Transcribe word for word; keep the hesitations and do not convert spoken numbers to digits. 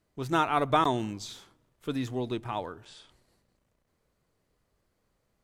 was not out of bounds for these worldly powers.